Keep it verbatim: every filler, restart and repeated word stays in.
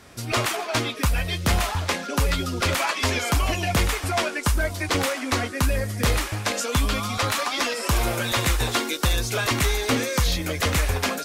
No problem, we can let it go. The way you move your body, girl. And everything's always expected, the way you like it left it. So you can keep on taking it. She can dance like this. She make a man wanna